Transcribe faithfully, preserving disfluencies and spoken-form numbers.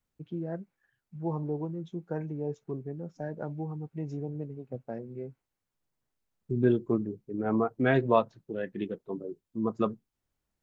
क्योंकि यार वो हम लोगों ने जो कर लिया स्कूल में ना, शायद अब वो हम अपने जीवन में नहीं कर पाएंगे। बिल्कुल बिल्कुल, मैं मैं मैं इस बात से पूरा एग्री करता हूँ भाई। मतलब